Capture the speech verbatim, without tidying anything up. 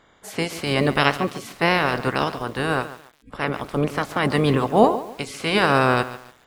C'est, c'est une opération qui se fait de l'ordre de entre mille cinq cents et deux mille euros, et c'est euh,